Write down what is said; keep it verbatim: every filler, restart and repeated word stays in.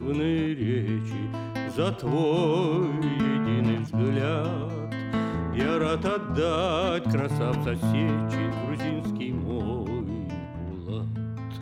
речи за твой единый взгляд. Я рад отдать красавца сечи грузинский мой.